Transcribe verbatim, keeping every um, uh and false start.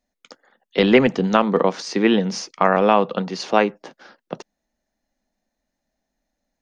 A limited number of civilians are allowed on this flight, but